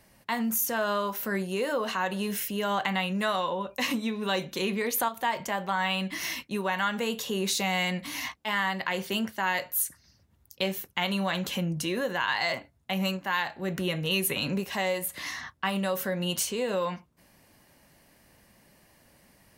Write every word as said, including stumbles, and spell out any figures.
And so for you, how do you feel? And I know you like gave yourself that deadline, you went on vacation. And I think that if anyone can do that, I think that would be amazing, because I know for me too,